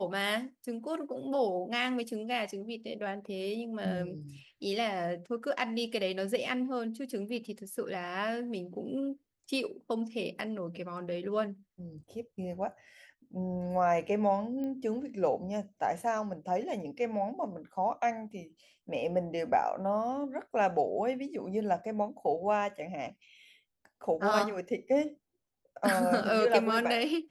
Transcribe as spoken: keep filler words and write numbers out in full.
mà trứng cút cũng bổ ngang với trứng gà trứng vịt để đoán thế, nhưng mà Ừ. ý là thôi cứ ăn đi, cái đấy nó dễ ăn hơn, chứ trứng vịt thì thực sự là mình cũng chịu không thể ăn nổi cái món đấy luôn. Ừ, khiếp ghê quá. Ừ, ngoài cái món trứng vịt lộn nha, tại sao mình thấy là những cái món mà mình khó ăn thì mẹ mình đều bảo nó rất là bổ ấy, ví dụ như là cái món khổ qua chẳng hạn, khổ qua Ờ nhồi thịt ấy. Ờ, hình như ờ, là cái quê món bạn đấy